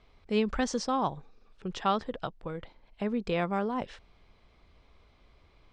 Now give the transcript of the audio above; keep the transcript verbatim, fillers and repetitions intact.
They impress us all, from childhood upward, every day of our life.